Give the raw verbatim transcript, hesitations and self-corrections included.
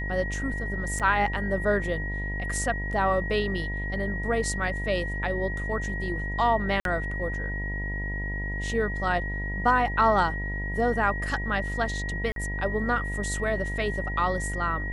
by the truth of the Messiah and the Virgin, except thou obey me and embrace my faith, I will torture thee with all manner of torture." She replied, "By Allah, though thou cut my flesh to bits, I will not forswear the faith of Al-Islam."